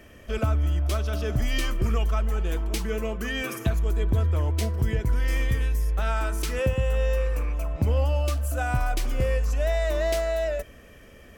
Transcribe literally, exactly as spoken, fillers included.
De la vie, prends chercher vivre, ou non camionnette, ou bien non bis. Est-ce que t'es printemps pour prier Christ? Parce que monde ça piégé.